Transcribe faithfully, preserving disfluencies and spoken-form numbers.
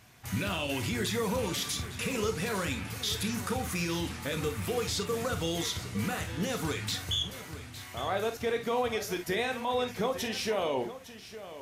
Now, here's your hosts, Caleb Herring, Steve Cofield, and the voice of the Rebels, Matt Neverett. All right, let's get it going. It's the Dan Mullen Coaches Show.